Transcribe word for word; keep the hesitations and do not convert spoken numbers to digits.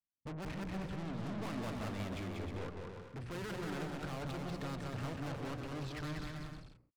But what happened to you won one on the engineer's board? The freighter from Medical College of Wisconsin Health Network is transferred.